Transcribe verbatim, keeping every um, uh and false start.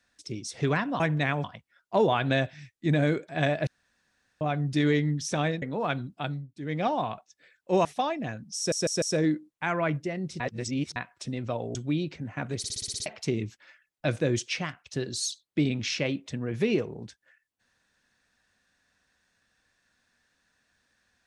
Who am I? I'm now, oh, I'm a, you know, a, a, I'm doing science, or I'm, I'm doing art, or finance. So, so, so our identity is apt and evolved. We can have this perspective of those chapters being shaped and revealed.